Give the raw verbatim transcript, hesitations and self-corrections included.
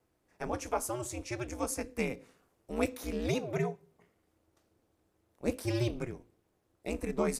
É motivação no sentido de você ter um equilíbrio, um equilíbrio entre dois